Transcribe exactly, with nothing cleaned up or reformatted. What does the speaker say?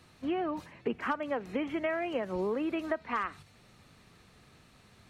You becoming a visionary and leading the pack.